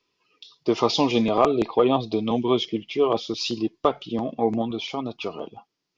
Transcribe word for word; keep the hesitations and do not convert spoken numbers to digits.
De façon générale, les croyances de nombreuses cultures associent les papillons au monde surnaturel.